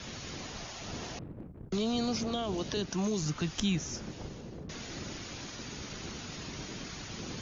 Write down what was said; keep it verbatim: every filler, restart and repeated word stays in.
Мне не нужна вот эта музыка, Кис.